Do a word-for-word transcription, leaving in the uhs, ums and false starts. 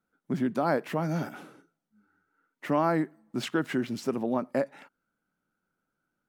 with your diet, try that. Try the scriptures instead of a lunch.